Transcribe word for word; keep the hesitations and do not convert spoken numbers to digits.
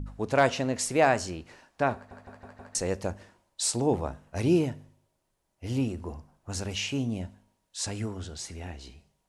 утраченных связей. Так, это слово «ре-лиго» – возвращение союза связей.